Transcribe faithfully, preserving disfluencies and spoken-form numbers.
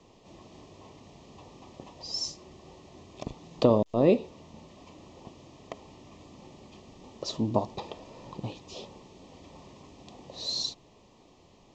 Sтой. Свободно. Найди.